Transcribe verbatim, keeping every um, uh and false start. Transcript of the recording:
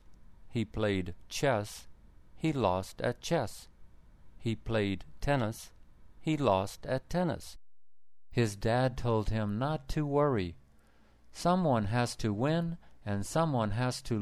He played chess. He lost at chess. He played tennis. He lost at tennis. His dad told him not to worry. Someone has to win and someone has to